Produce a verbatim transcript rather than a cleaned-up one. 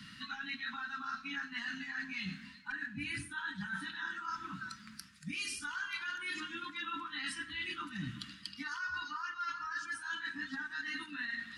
निकालने के बाद अब आपके यहाँ नहर ले आएंगे। अरे बीस साल झांसे में आ रहे हो आप लोग, बीस साल निकाल दिए बुजुर्गों के लोगों ने, ऐसे ट्रेनिंग में कि आपको बार बार पांचवें साल में फिर झांका दे दूं मैं।